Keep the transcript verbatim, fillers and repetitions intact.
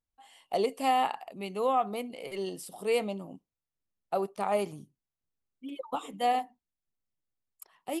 قالتها بنوع من السخرية منهم او التعالي. هي واحدة.